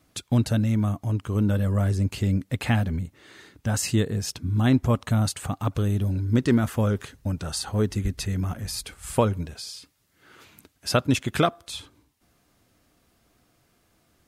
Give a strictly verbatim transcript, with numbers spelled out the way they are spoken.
Unternehmer und Gründer der Rising King Academy. Das hier ist mein Podcast Verabredung mit dem Erfolg und das heutige Thema ist folgendes. Es hat nicht geklappt.